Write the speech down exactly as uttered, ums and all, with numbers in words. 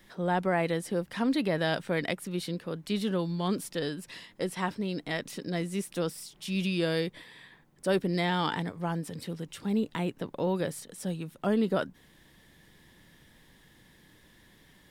collaborators who have come together for an exhibition called Digital Monsters. It's happening at Nazisto Studio. It's open now and it runs until the twenty-eighth of August. So you've only got